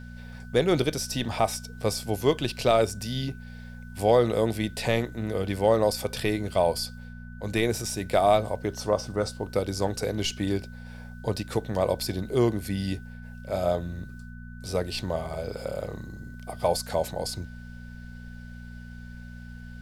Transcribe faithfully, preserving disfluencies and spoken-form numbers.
Wenn du ein drittes Team hast, was, wo wirklich klar ist, die wollen irgendwie tanken oder die wollen aus Verträgen raus und denen ist es egal, ob jetzt Russell Westbrook da die Saison zu Ende spielt und die gucken mal, ob sie den irgendwie, ähm, sag ich mal, ähm, rauskaufen aus dem